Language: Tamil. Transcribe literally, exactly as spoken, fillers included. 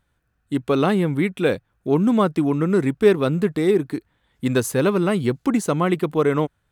இப்பல்லாம் என் வீட்ல ஒன்னு மாத்தி ஒன்னுன்னு ரிப்பேர் வந்துட்டே இருக்கு, இந்த செலவெல்லாம் எப்படி சமாளிக்கப் போறேனோ!